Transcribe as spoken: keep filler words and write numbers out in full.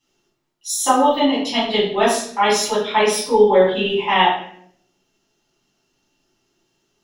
Sullivan attended West Islip High School, where he had